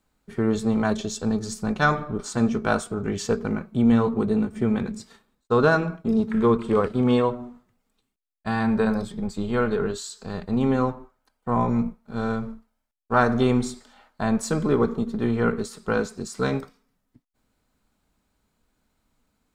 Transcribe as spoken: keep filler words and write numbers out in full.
If your username matches an existing account, we'll send you password reset email within a few minutes. So then you need to go to your email, and then as you can see here, there is uh, an email from uh, Riot Games, and simply what you need to do here is to press this link.